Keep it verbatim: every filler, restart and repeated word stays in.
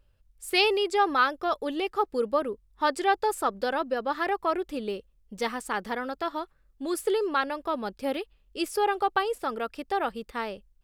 ସେ ନିଜ ମା'ଙ୍କ ଉଲ୍ଲେଖ ପୂର୍ବରୁ 'ହଜ୍ରତ' ଶବ୍ଦର ବ୍ୟବହାର କରୁଥିଲେ, ଯାହା ସାଧାରଣତଃ ମୁସଲିମ୍‌ମାନଙ୍କ ମଧ୍ୟରେ ଈଶ୍ୱରଙ୍କ ପାଇଁ ସଂରକ୍ଷିତ ରହିଥାଏ ।